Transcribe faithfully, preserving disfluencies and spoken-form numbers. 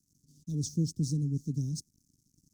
I was first presented with the gospel.